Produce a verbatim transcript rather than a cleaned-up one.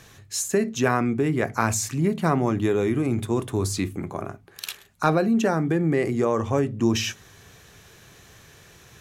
سه جنبه اصلی کمالگرایی رو اینطور توصیف میکنن. اولین جنبه معیارهای دشوار